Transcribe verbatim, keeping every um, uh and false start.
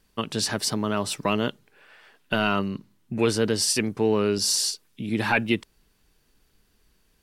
not just have someone else run it? Um, was it as simple as you'd had your